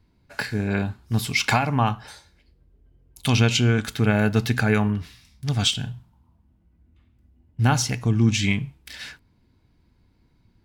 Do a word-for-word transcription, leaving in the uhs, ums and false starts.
no cóż, karma, to rzeczy, które dotykają, no właśnie, nas jako ludzi,